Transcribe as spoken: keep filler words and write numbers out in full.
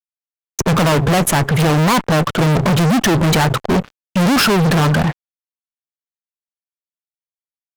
Spakował plecak, wziął mapę, którą odziedziczył po dziadku i ruszył w drogę.